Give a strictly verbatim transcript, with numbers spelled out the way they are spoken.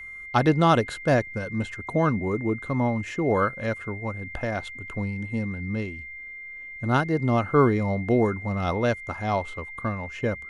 I did not expect that Mister Cornwood would come on shore after what had passed between him and me, and I did not hurry on board when I left the house of Colonel Shepard.